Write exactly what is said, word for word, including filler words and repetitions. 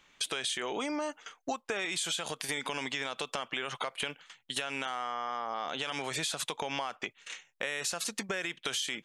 στο ες ι ο είμαι, ούτε ίσως έχω την οικονομική δυνατότητα να πληρώσω κάποιον για να, για να με βοηθήσει σε αυτό το κομμάτι. Ε, σε αυτή την περίπτωση